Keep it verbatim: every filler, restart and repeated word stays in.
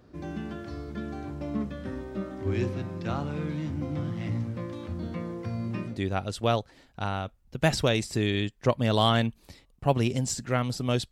With a dollar in my hand. Do that as well. Uh, the best way is to drop me a line. Probably Instagram is the most